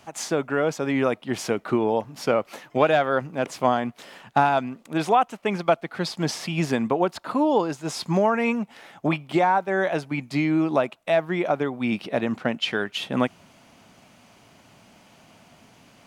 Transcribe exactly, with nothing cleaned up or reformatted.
that's so gross. Other you're like, you're so cool. So whatever, that's fine. Um, there's lots of things about the Christmas season, but what's cool is this morning we gather as we do like every other week at Imprint Church. And like